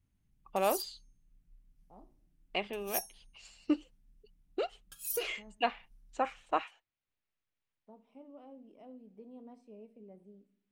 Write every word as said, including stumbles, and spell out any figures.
خلاص. اه. اخر رأي. طب. صح صح صح. طب حلو قوي قوي، الدنيا ماشيه اهي في اللذيذ.